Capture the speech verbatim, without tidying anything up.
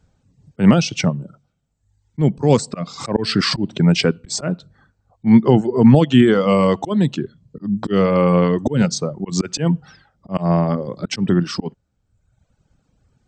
Понимаешь, о чем я? Ну, просто хорошие шутки начать писать. Многие э, комики г- гонятся вот за тем, э, о чем ты говоришь, вот